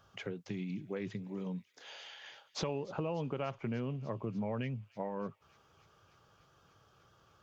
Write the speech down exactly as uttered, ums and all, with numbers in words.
enter the waiting room. So hello and good afternoon or good morning or